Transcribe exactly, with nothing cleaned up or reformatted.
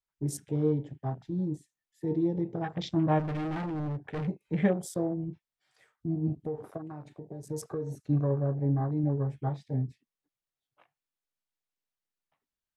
o skate, o patins, seria ali pela questão da adrenalina, porque eu sou um, um pouco fanático por essas coisas que envolvem adrenalina, eu gosto bastante.